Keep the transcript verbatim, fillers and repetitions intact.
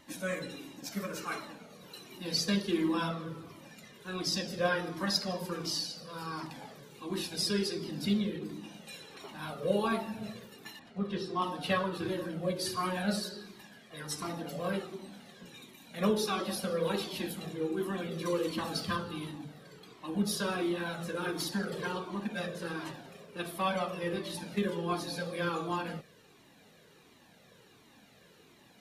Steve, just give it a smoke. Yes, thank you. Um, only said today in the press conference, uh, I wish the season continued. Uh, why? We just love the challenge that every week's thrown at us. Now it's taken away. And also just the relationships we've built. We've really enjoyed each other's company. And I would say uh, today, the spirit of Carlton, look at that, uh, that photo up there, that just epitomises that we are one. And